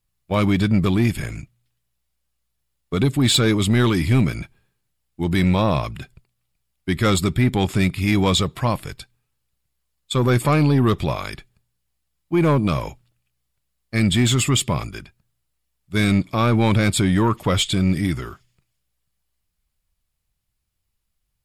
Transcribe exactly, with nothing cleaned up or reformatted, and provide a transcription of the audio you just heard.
why we didn't believe him. But if we say it was merely human, we'll be mobbed, because the people think he was a prophet. So they finally replied, "We don't know." And Jesus responded, "Then I won't answer your question either."